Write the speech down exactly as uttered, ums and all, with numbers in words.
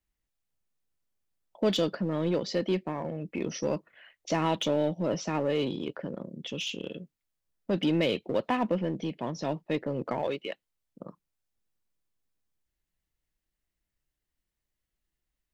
或者可能有些地方，比如说加州或者夏威夷，可能就是会比美国大部分地方消费更高一点。嗯